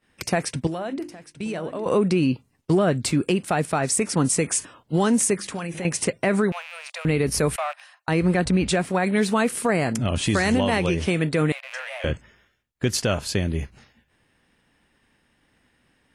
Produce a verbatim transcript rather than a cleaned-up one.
Text BLOOD, B L O O D, BLOOD to eight five five, six one six, one six two zero. Thanks to everyone who has donated so far. I even got to meet Jeff Wagner's wife, Fran. Oh, she's Fran lovely. And Maggie came and donated. Good. Good stuff, Sandy.